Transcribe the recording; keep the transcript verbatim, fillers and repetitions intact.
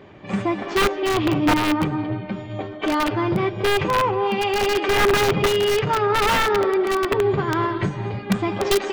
सच कहना क्या गलत है जो मैं दीवाना हुआ, सच